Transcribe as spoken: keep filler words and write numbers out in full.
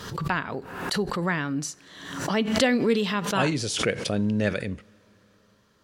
talk about, talk around. I don't really have that. I use a script. I never imp-